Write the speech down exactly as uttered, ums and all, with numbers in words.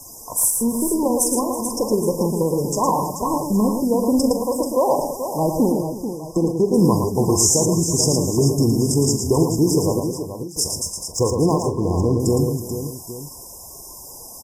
Including those who aren't actively looking for a new job, but might be open to the perfect role, like me. In a given month, over seventy percent of LinkedIn users don't use a website. So if you're not looking on LinkedIn,